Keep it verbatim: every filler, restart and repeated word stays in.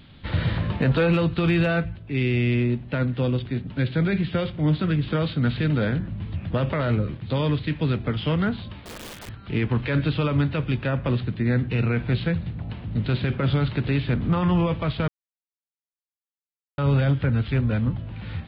Entonces la autoridad, eh, tanto a los que estén registrados como no estén registrados en Hacienda, ¿eh? va para lo, todos los tipos de personas, eh, porque antes solamente aplicaba para los que tenían R F C. Entonces hay personas que te dicen, no, no me va a pasar de alta en Hacienda, ¿no?